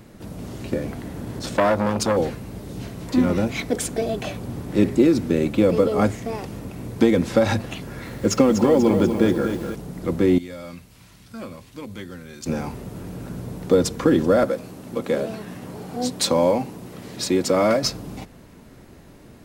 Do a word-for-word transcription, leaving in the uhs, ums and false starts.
Okay. It's five months old. Do you know that? Looks big. It is big, yeah, big but I... Fat. Big and fat. It's going to grow a little bit bigger. It'll be, um, I don't know, a little bigger than it is now. But it's pretty rabid. Look at it. It's tall. See its eyes?